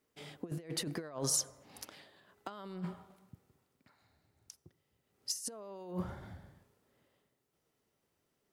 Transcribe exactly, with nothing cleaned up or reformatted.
with their two girls. Um, so